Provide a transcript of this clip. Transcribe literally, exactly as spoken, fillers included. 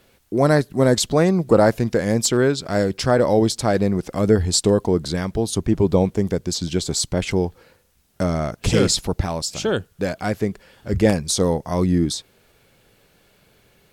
When I when I explain what I think the answer is, I try to always tie it in with other historical examples so people don't think that this is just a special uh, case sure. for Palestine. Sure. That I think, again, so I'll use